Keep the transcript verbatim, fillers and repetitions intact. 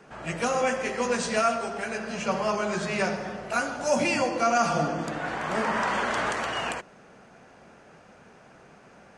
Y cada vez que yo decía algo que él entusiasmaba, él decía, tan cogido, carajo.